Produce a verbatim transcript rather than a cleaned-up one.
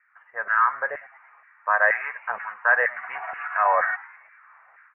demasiada hambre para ir a montar en bici ahora.